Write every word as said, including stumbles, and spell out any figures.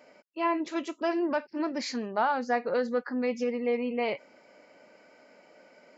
Yani çocukların bakımı dışında özellikle öz bakım becerileriyle